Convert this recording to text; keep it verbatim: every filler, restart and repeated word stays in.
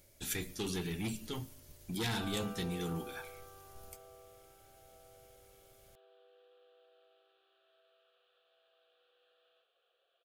Los efectos del edicto ya habían tenido lugar.